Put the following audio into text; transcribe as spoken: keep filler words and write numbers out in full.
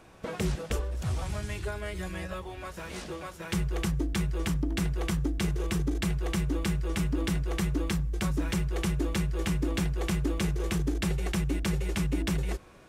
Esa mamá en mi cama, ella me daba un masajito, masajito, quito, quito, quito, quito, quito, quito, quito, quito, quito, masajito, quito, quito, quito, quito, quito, quito.